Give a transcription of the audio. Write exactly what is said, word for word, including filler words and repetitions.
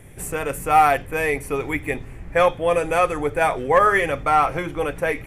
set aside things so that we can help one another without worrying about who's going to take